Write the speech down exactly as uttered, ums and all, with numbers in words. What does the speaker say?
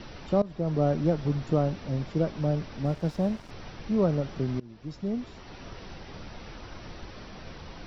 Charles Gamba, Yap Boon Chuan, and Suratman Markasan. You are not familiar with these names?